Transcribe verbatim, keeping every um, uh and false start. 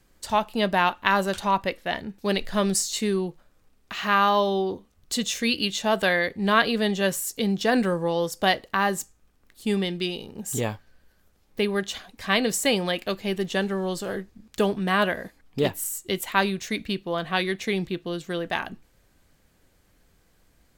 talking about as a topic then when it comes to how to treat each other, not even just in gender roles, but as human beings. Yeah. They were ch- kind of saying like, okay, the gender roles are don't matter. Yeah. It's, it's how you treat people, and how you're treating people is really bad.